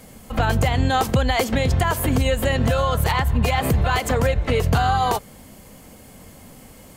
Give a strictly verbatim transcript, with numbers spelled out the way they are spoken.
Und dennoch wundere ich mich, dass sie hier sind. Los, ersten Gäste weiter, repeat, oh.